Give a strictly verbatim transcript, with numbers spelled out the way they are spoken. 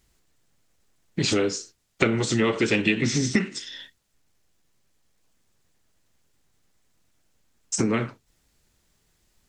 Ich weiß. Dann musst du mir auch gleich eingeben. Zum Beispiel.